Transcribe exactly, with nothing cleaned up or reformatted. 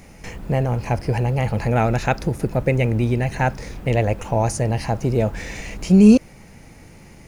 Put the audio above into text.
แน่นอนครับคือพนักงานของทางเรานะครับถูกฝึกมาเป็นอย่างดีนะครับในหลายๆคอร์สเลยนะครับทีเดียวทีนี้